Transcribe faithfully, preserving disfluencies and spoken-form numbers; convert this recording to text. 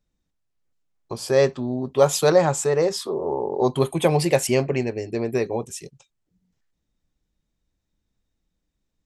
No sé, ¿tú, tú sueles hacer eso o, o tú escuchas música siempre independientemente de cómo te sientas?